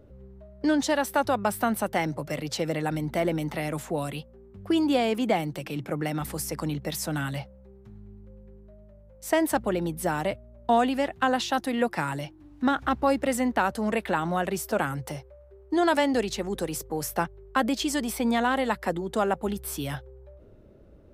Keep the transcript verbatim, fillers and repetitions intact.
Non c'era stato abbastanza tempo per ricevere lamentele mentre ero fuori, quindi è evidente che il problema fosse con il personale. Senza polemizzare, Oliver ha lasciato il locale, ma ha poi presentato un reclamo al ristorante. Non avendo ricevuto risposta, ha deciso di segnalare l'accaduto alla polizia.